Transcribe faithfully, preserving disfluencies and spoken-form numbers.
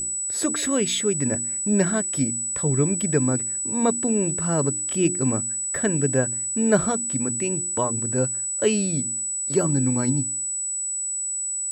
ꯁꯨꯛꯁꯣꯏ-ꯁꯣꯏꯗꯅ ꯅꯍꯥꯛꯀꯤ ꯊꯧꯔꯝꯒꯤꯗꯃꯛ ꯃꯄꯨꯡ ꯐꯥꯕ ꯀꯦꯛ ꯑꯃ ꯈꯟꯕꯗ ꯅꯍꯥꯛꯀꯤ ꯃꯇꯦꯡ ꯄꯥꯡꯕꯗ ꯑꯩ ꯌꯥꯝꯅ ꯅꯨꯡꯉꯥꯏꯅꯤ꯫